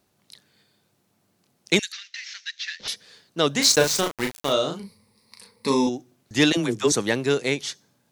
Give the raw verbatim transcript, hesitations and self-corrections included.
In the context of the church, now this does not refer to dealing with those of younger age,